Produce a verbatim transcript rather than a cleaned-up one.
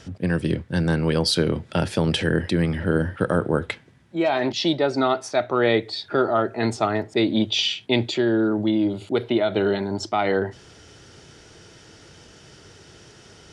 interview. And then we also uh, filmed her doing her, her artwork. Yeah, and she does not separate her art and science. They each interweave with the other and inspire.